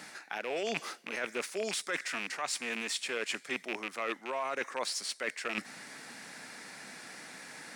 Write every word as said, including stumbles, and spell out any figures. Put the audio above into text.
at all. We have the full spectrum, trust me, in this church, of people who vote right across the spectrum.